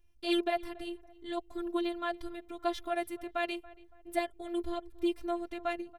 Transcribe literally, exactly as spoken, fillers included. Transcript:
এই ব্যথাটি লক্ষণগুলির মাধ্যমে প্রকাশ করা যেতে পারে, যার অনুভব তীক্ষ্ণ হতে পারে।